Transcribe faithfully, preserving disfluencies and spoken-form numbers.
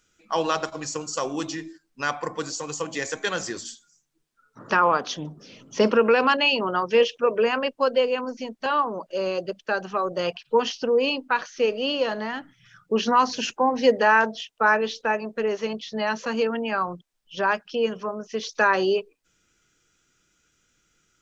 ao lado da Comissão de Saúde na proposição dessa audiência. Apenas isso. Tá ótimo. Sem problema nenhum, não vejo problema e poderemos, então, é, deputado Waldeck, construir em parceria, né, os nossos convidados para estarem presentes nessa reunião, já que vamos estar aí